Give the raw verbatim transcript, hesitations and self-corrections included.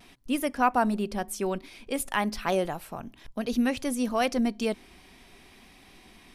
Diese Körpermeditation ist ein Teil davon und ich möchte sie heute mit dir